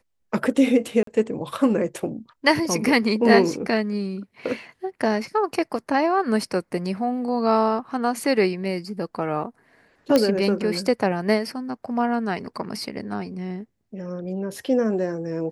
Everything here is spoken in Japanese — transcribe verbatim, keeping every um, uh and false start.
アクティビティやっててもわかんないと思う。多確か分。に、確うん。かに。なんか、しかも結構台湾の人って日本語が話せるイメージだから、もしそうだね、そうだね。勉強してたらね、そんな困らないのかもしれないね。いやー、みんな好きなんだよね。